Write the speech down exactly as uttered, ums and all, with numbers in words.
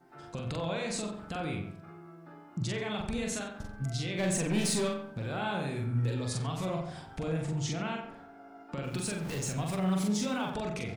Con todo eso, está bien. Llegan las piezas, llega el servicio, ¿verdad? De, de los semáforos pueden funcionar, pero entonces el semáforo no funciona. ¿Por qué?